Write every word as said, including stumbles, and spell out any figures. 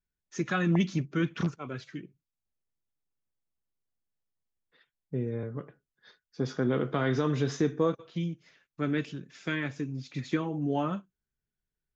c'est quand même lui qui peut tout faire basculer. Et euh, ouais, ce serait là. Par exemple, je sais pas qui va mettre fin à cette discussion, moi